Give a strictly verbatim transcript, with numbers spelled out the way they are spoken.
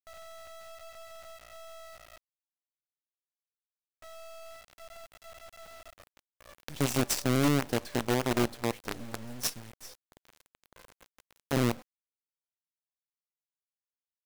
Er is iets nieuws dat geboren wordt in de mensheid. En